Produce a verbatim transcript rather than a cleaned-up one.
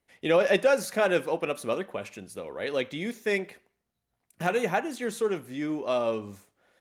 You know, it does kind of open up some other questions though, right? Like, do you think how do you how does your sort of view of